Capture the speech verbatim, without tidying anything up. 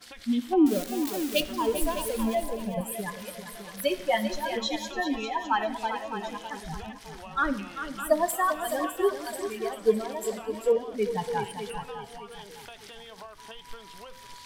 Die Funde, Ekalsa Senyasya, Zetyanच्या विशिष्ट निळ्या पारंपरिक पोशाखात आणि सहसा अलंकृत असलेल्या गुणांसाठी ओळखले जातात.